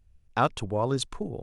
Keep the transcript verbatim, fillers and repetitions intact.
Out to Wally's pool.